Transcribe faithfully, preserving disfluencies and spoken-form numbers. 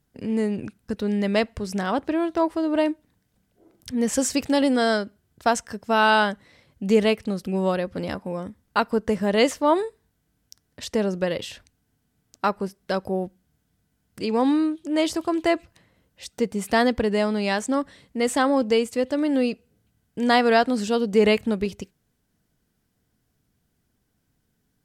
не, като не ме познават, примерно, толкова добре, не са свикнали на това с каква директност говоря понякога. Ако те харесвам, ще разбереш. Ако, ако имам нещо към теб, ще ти стане пределно ясно, не само от действията ми, но и най-вероятно, защото директно бих ти